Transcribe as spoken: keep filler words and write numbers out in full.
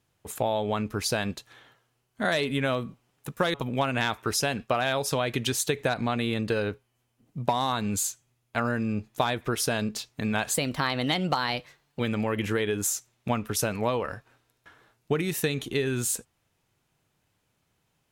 fall one percent. All right, you know, the price of one and a half percent, but I also, I could just stick that money into bonds, earn five percent in that same time, and then buy when the mortgage rate is one percent lower. What do you think is